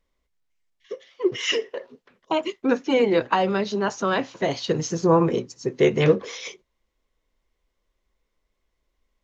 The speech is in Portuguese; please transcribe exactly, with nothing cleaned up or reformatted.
É, meu filho, a imaginação é fértil nesses momentos, entendeu?